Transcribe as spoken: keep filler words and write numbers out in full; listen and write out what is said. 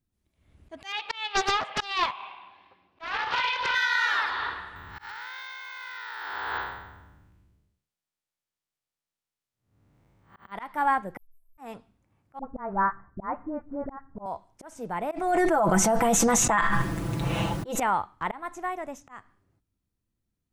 ただいま目指して頑張ります。荒川部活連、今回は第九中学校女子バレーボール部をご紹介しました。以上、荒町ワイドでした。